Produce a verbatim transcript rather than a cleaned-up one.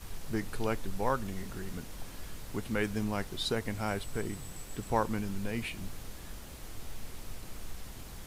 big collective bargaining agreement, which made them like the second highest paid department in the nation.